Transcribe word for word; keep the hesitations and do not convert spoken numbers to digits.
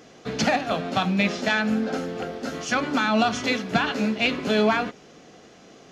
Set up on me stand. Some man lost his bat and it flew out.